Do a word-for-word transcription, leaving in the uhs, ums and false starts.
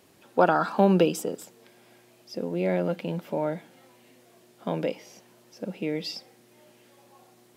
what our home base is. So we are looking for home base. So here's